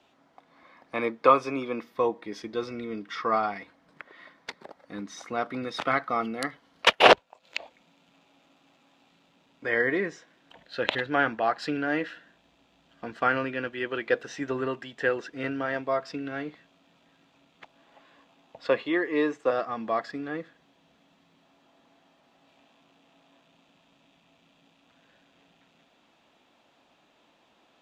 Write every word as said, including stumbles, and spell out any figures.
And it doesn't even focus, it doesn't even try. And slapping this back on there, there it is. So here's my unboxing knife. I'm finally going to be able to get to see the little details in my unboxing knife. So here is the unboxing knife.